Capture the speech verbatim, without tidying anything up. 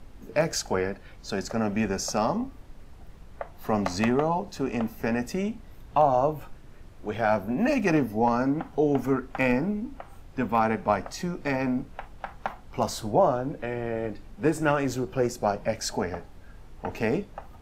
x squared. So it's going to be the sum from zero to infinity of, we have negative one over n divided by two n plus one, and this now is replaced by x squared. Okay,